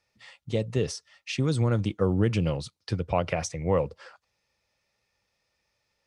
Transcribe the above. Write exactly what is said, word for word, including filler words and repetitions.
Get this, she was one of the originals to the podcasting world.